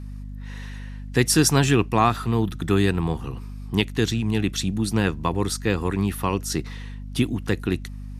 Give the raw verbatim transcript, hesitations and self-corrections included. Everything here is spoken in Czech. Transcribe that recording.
Teď se snažil pláchnout, kdo jen mohl. Někteří měli příbuzné v bavorské Horní Falci, ti utekli k